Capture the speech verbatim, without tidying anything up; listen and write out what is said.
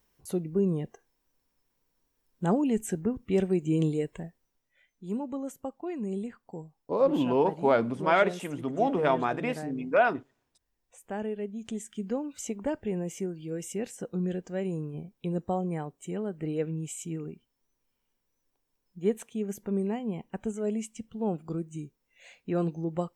Судьбы нет. На улице был первый dень leta. Ему было спокойно и легко. Ô, louco, é um dos maiores times do mundo, Real Madrid, se não me engano. Старый родительский дом всегда приносил в его сердце умиротворение и наполнял тело древней силой. Детские воспоминания отозвались теплом в груди, и он глубоко